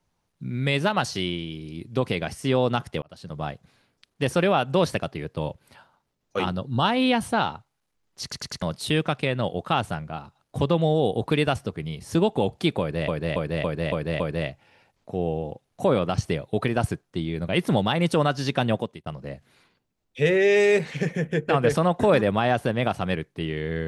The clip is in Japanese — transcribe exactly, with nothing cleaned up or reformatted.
目覚まし時計が必要なくて、私の場合。で、それはどうしたかというと、はい、あの毎朝、の中華系のお母さんが子供を送り出すときに、すごく大きい声で、声で、声で、声で、声で、声で、こう、声を出して送り出すっていうのが、いつも毎日同じ時間に起こっていたので、へー。なので、その声で毎朝目が覚めるってい